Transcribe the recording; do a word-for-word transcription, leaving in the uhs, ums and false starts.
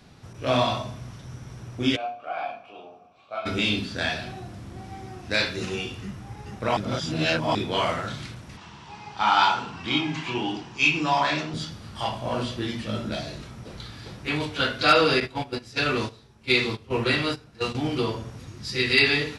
So we have tried to convince them that the problems of the world are due to ignorance of our spiritual life. Hemos tratado de convencerlos que los problemas del mundo se deben